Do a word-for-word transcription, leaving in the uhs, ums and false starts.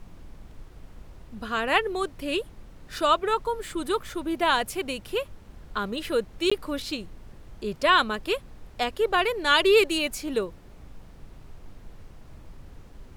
ভাড়ার মধ্যেই সবরকম সুযোগ সুবিধা আছে দেখে আমি সত্যিই খুশি। এটা আমাকে একেবারে নাড়িয়ে দিয়েছিল।